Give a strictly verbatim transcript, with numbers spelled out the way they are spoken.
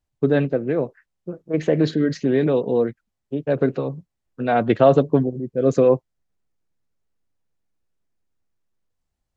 खुद अर्न कर रहे हो तो एक साइकिल स्टूडेंट्स की ले लो, और ठीक है फिर तो, ना दिखाओ सबको, बॉडी करो सो।